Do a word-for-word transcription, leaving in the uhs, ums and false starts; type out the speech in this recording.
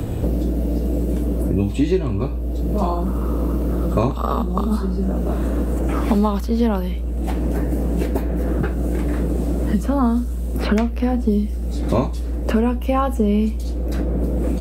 너무 찌질한가? 어. 어? 아, 너무 찌질하다. 엄마가 찌질하네. 괜찮아. 절약해야지. 어? 절약해야지.